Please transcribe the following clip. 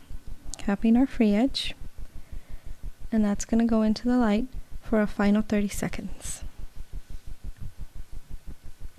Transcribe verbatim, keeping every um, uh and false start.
copying our free edge, and that's going to go into the light for a final thirty seconds.